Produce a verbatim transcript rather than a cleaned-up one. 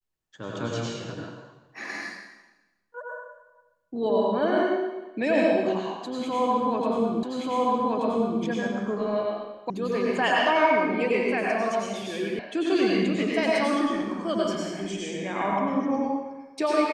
是要交钱的。我们没有补考，就是说，如果说你，就是说，如果说你这门科，你就得再，当然我们也得再交钱学一遍，就是你就得再交这门课的钱去学一遍，而不是说交一。